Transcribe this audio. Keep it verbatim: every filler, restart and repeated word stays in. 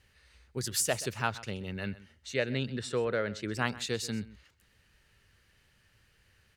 was obsessed with house cleaning, and she had an eating disorder and she was anxious, and